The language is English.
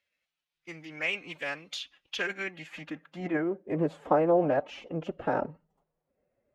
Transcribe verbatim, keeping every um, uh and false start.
In the main event, Togo defeated Gedo in his final match in Japan.